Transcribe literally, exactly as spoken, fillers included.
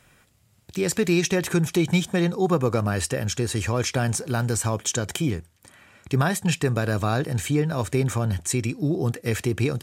Die S P D stellt künftig nicht mehr den Oberbürgermeister in Schleswig-Holsteins Landeshauptstadt Kiel. Die meisten Stimmen bei der Wahl entfielen auf den von C D U und F D P und